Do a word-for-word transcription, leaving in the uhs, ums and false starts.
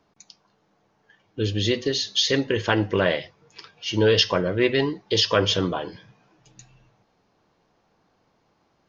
Les visites sempre fan plaer; si no és quan arriben, és quan se'n van.